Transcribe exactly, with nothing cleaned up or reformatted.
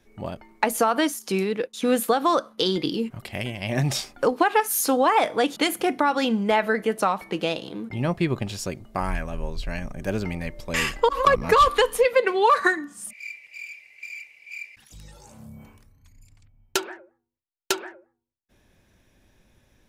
What? I saw this dude. He was level eighty. Okay, and? What a sweat. Like, this kid probably never gets off the game. You know people can just, like, buy levels, right? Like, that doesn't mean they played. Oh my god, that's even worse.